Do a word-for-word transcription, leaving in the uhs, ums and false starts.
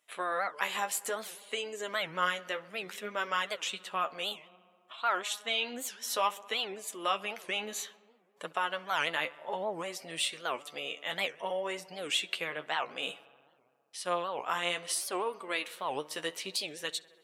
For I have still things in my mind that ring through my mind that she taught me. Harsh things, soft things, loving things. The bottom line, I always knew she loved me, and I always knew she cared about me. So I am so grateful to the teachings that